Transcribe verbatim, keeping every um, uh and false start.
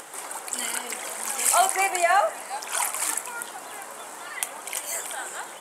Nee. Alle twee bij jou? Ja.